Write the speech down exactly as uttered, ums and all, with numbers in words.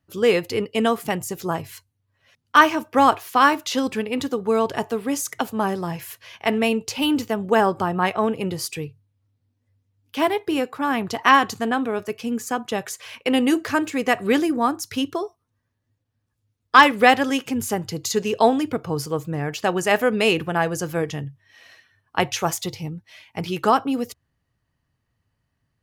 lived an inoffensive life. I have brought five children into the world at the risk of my life and maintained them well by my own industry. Can it be a crime to add to the number of the king's subjects in a new country that really wants people? I readily consented to the only proposal of marriage that was ever made when I was a virgin. I trusted him, and he got me with